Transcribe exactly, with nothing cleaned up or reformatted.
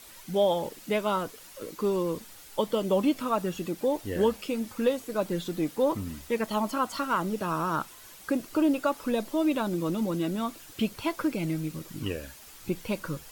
뭐 내가 그 어떤 놀이터가 될 수도 있고 예. 워킹 플레이스가 될 수도 있고 음. 그러니까 자동차가 차가 아니다. 그, 그러니까 플랫폼이라는 거는 뭐냐면 빅테크 개념이거든요. 예. 빅테크.